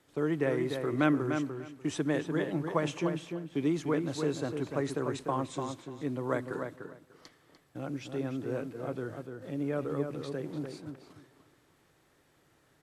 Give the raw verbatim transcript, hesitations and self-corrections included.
thirty days for members to submit written questions to these witnesses and to place their responses in the record. And I understand that. Are there any other opening statements?